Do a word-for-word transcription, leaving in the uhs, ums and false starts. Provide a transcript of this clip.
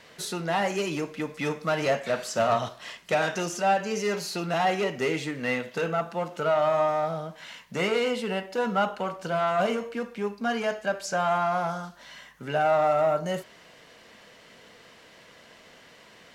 Sunaie, youp, youp, youp, Maria attrape ça. Quand tu seras dix heures, Sunaie, déjeuner te m'apportera. Déjeuner te m'apportera. Youp, youp, youp, Maria attrape ça. V'là neuf.